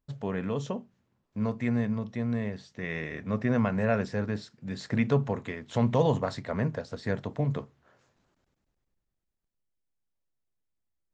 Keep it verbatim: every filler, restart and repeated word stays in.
por el oso. No tiene, no tiene, este, no tiene manera de ser des- descrito porque son todos básicamente hasta cierto punto.